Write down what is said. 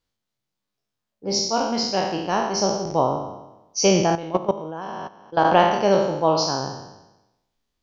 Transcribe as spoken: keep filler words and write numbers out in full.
L'esport més practicat és el futbol, sent també molt popular la pràctica del futbol sala.